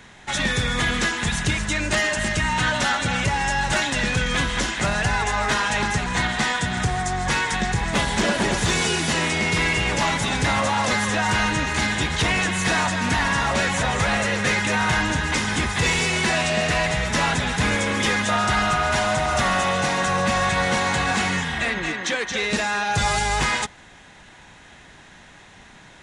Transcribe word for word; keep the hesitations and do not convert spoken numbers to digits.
It out.